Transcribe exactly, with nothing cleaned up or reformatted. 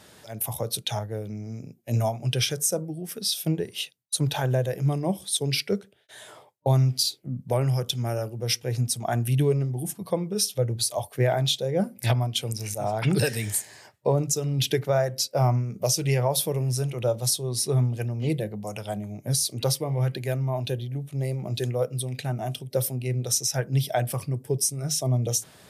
einfach heutzutage ein enorm unterschätzter Beruf ist, finde ich. Zum Teil leider immer noch so ein Stück. Und wollen heute mal darüber sprechen, zum einen, wie du in den Beruf gekommen bist, weil du bist auch Quereinsteiger, kann man schon so sagen. Allerdings. Und so ein Stück weit, ähm, was so die Herausforderungen sind oder was so das ähm, Renommee der Gebäudereinigung ist. Und das wollen wir heute gerne mal unter die Lupe nehmen und den Leuten so einen kleinen Eindruck davon geben, dass es halt nicht einfach nur Putzen ist, sondern dass